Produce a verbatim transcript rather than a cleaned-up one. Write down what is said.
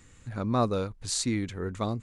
Her mother pursued her advantage.